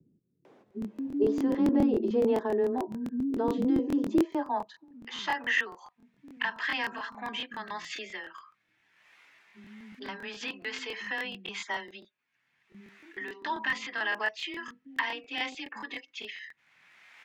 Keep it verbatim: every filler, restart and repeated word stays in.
Il se réveille généralement dans une ville différente chaque jour, après avoir conduit pendant six heures. La musique de ses feuilles est sa vie. Le temps passé dans la voiture a été assez productif.